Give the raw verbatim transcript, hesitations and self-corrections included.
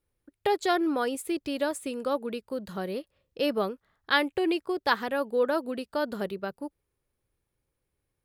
ହୁଟ୍ଟଚନ୍ ମଇଁଷିଟିର ଶିଙ୍ଗଗୁଡ଼ିକୁ ଧରେ ଏବଂ ଆଣ୍ଟୋନିକୁ ତାହାର ଗୋଡ଼ଗୁଡ଼ିକ ଧରିବାକୁ ।